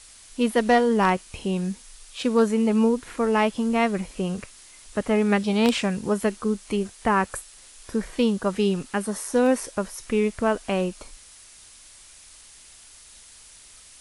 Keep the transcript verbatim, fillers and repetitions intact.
Isabel liked him. She was in the mood for liking everything, but her imagination was a good deal taxed to think of him as a source of spiritual aid.